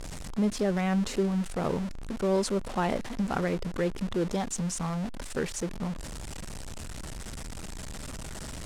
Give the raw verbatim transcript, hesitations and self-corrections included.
Mitya ran to and fro. The girls were quiet and got ready to break into a dancing song at the first signal.